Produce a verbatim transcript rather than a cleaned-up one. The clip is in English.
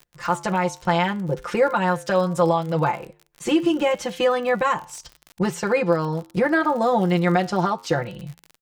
Customized plan with clear milestones along the way, so you can get to feeling your best. With Cerebral, you're not alone in your mental health journey.